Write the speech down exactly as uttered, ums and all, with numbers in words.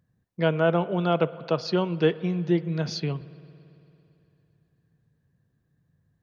Ganaron una reputación de indignación.